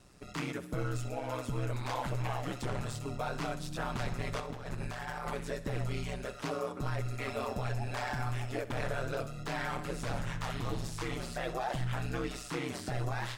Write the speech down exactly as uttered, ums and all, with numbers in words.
Be the first ones with them off of my return to school by lunchtime. Like nigga, what now? And today we in the club like nigga, what now? You better look down, cause uh, I know you see. Say what? I know you see. Say what?